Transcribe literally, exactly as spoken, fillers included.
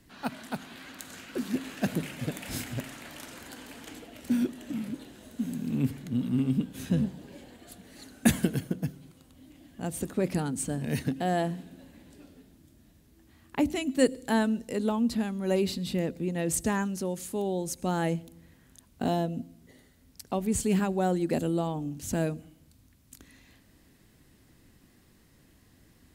That's the quick answer. Uh, I think that um, a long-term relationship, you know, stands or falls by um, obviously how well you get along. So